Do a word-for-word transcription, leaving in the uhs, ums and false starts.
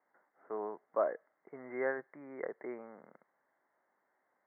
So, but in reality, I think